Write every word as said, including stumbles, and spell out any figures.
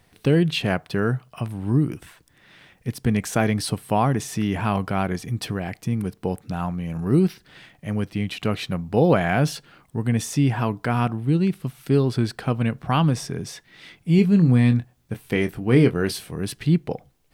third chapter of Ruth. It's been exciting so far to see how God is interacting with both Naomi and Ruth. And with the introduction of Boaz, we're going to see how God really fulfills his covenant promises, even when the faith wavers for his people.